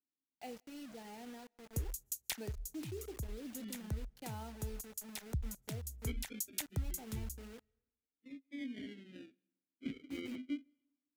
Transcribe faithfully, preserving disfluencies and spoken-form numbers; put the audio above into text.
ऐसे ही जाया ना करो, बस खुशी से करो जो तुम्हारी क्या हो, जो तुम्हारी इंटरेस्ट है उसमें करना चाहिए।